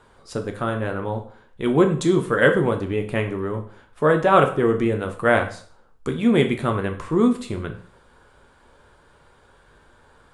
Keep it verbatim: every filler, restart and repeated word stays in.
said the kind animal. "It wouldn't do for everyone to be a kangaroo, for I doubt if there would be enough grass. But you may become an improved human."